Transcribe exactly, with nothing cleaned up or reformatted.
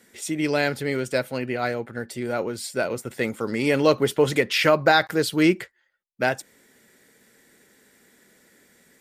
CeeDee Lamb to me was definitely the eye opener too. That was that was the thing for me. And look, we're supposed to get Chubb back this week. That's